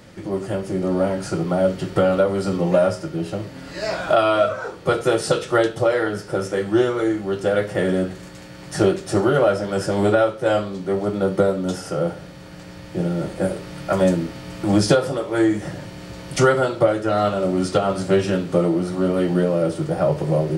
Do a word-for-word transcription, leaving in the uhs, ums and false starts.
People who came through the ranks of the Magic Band. I was in the last edition. Uh, but they're such great players because they really were dedicated to, to realizing this, and without them there wouldn't have been this, uh, you know, I mean, it was definitely driven by Don and it was Don's vision, but it was really realized with the help of all the